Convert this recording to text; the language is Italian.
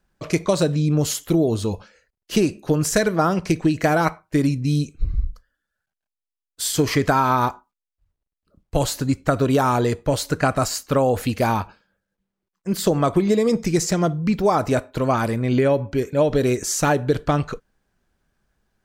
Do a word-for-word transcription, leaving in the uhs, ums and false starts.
qualche cosa di mostruoso che conserva anche quei caratteri di società post-dittatoriale, post-catastrofica, insomma quegli elementi che siamo abituati a trovare nelle op- opere cyberpunk.